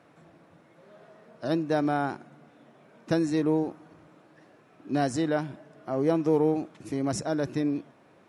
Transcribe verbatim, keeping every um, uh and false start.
عندما تنزل نازلة أو ينظر في مسألة